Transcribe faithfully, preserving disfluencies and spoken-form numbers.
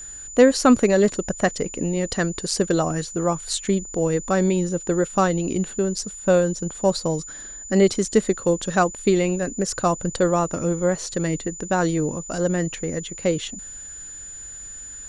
There is something a little pathetic in the attempt to civilize the rough street boy by means of the refining influence of ferns and fossils, and it is difficult to help feeling that Miss Carpenter rather overestimated the value of elementary education.